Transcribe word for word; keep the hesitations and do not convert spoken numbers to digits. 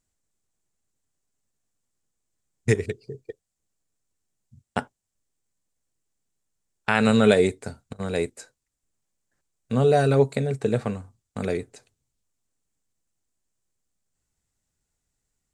Ah, ah, no, no la he visto. No, no la he visto. No la, la busqué en el teléfono. No la he visto.